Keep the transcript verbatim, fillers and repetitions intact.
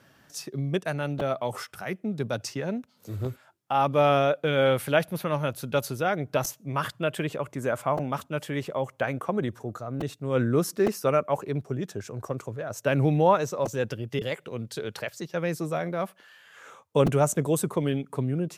miteinander auch streiten, debattieren. Mhm. Aber äh, vielleicht muss man auch dazu, dazu sagen, das macht natürlich auch, diese Erfahrung macht natürlich auch dein Comedy-Programm nicht nur lustig, sondern auch eben politisch und kontrovers. Dein Humor ist auch sehr direkt und äh, treffsicher, wenn ich so sagen darf. Und du hast eine große Community